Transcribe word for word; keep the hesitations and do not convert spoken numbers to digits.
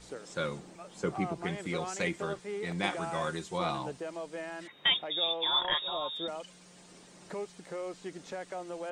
So, so people can uh, feel Ronnie safer Philippi, in that regard as well. The demo van. I go uh, throughout coast to coast. You can check on the web.